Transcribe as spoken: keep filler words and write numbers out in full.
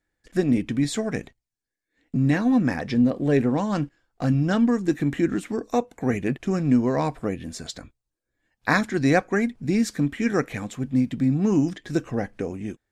that need to be sorted. Now imagine that later on, a number of the computers were upgraded to a newer operating system. After the upgrade, these computer accounts would need to be moved to the correct O U.